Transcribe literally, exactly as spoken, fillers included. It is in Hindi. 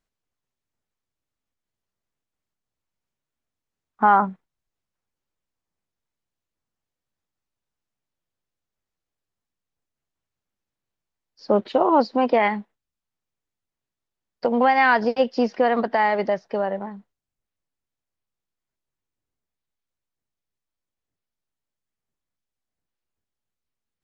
हाँ। सोचो उसमें क्या है। तुमको मैंने आज ही एक चीज के बारे में बताया, अभी दस के बारे में।